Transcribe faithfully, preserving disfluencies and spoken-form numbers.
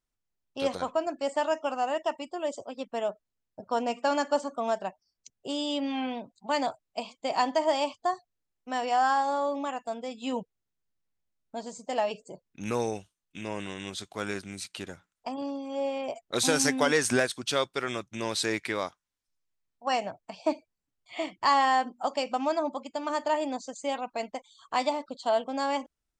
Y después total. cuando empieza a recordar el capítulo, dice, oye, pero conecta una cosa con otra. Y mm, bueno, este, antes de esta, me había dado un maratón de You. No sé si te la viste. No, no, no, no sé cuál es ni siquiera. Eh, O sea, sé mm, cuál es, la he escuchado, pero no, no sé de qué va. bueno, ah, ok, vámonos un poquito más atrás y no sé si de repente hayas escuchado alguna vez